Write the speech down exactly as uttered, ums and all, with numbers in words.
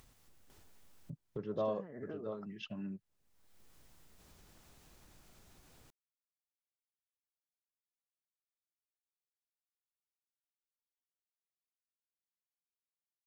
不知道不知道女生。